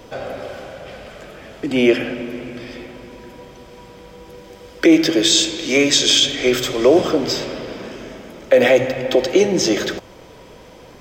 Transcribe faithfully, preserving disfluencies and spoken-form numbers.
Wanneer Petrus Jezus heeft verloochend en hij tot inzicht komt